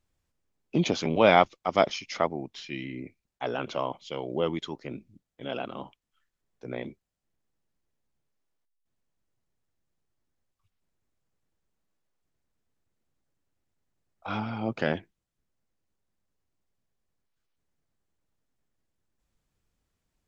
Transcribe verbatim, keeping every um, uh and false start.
Interesting. Where I've I've actually traveled to Atlanta. So where are we talking in Atlanta? The name. Ah, okay.